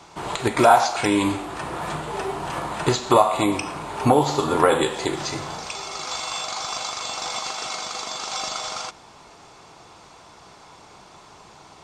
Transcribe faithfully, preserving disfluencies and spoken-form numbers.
the glass screen is blocking most of the radioactivity.